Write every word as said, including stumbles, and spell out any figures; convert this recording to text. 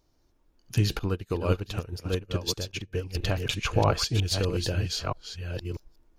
These political overtones led to the statute being attacked twice in its early days.